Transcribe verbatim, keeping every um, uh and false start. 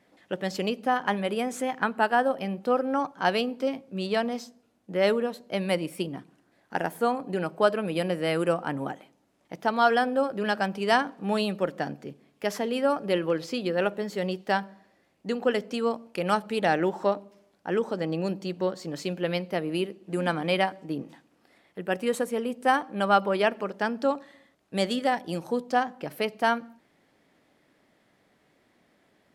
Los pensionistas almerienses han pagado en torno a veinte millones de euros en medicina, a razón de unos cuatro millones de euros anuales. Estamos hablando de una cantidad muy importante que ha salido del bolsillo de los pensionistas de un colectivo que no aspira a lujo, a lujo de ningún tipo, sino simplemente a vivir de una manera digna. El Partido Socialista no va a apoyar, por tanto, medidas injustas que afectan